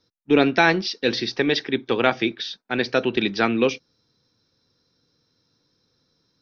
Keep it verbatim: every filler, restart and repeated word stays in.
Durant anys, els sistemes criptogràfics han estat utilitzant-los.